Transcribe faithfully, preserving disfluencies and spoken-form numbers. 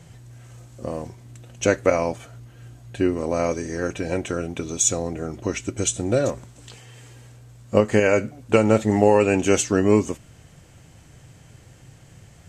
um, check valve to allow the air to enter into the cylinder and push the piston down. Okay, I've done nothing more than just remove the